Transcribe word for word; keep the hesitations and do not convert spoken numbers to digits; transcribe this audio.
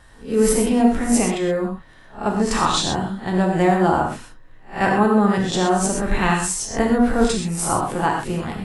He was thinking of Prince Andrew, of Natasha, and of their love, at one moment jealous of her past, and reproaching himself for that feeling.